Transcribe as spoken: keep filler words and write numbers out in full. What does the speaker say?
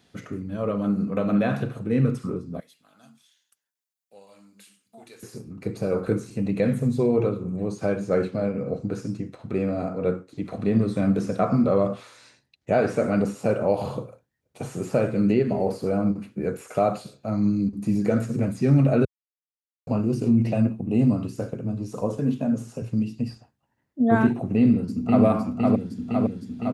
Studium, ja, oder man, oder man lernt halt Probleme zu lösen, sag ich mal. Ne? Und gut, jetzt gibt es halt auch künstliche Intelligenz und so, oder so, wo es halt, sag ich mal, auch ein bisschen die Probleme oder die Problemlösung ein bisschen abnimmt, aber ja, ich sag mal, das ist halt auch, das ist halt im Leben auch so, ja, und jetzt gerade ähm, diese ganze Finanzierung und alles, man löst irgendwie kleine Probleme und ich sage halt immer, dieses Auswendiglernen, das ist halt für mich nicht so Ja. wirklich Problemlösen, aber, aber, aber, aber,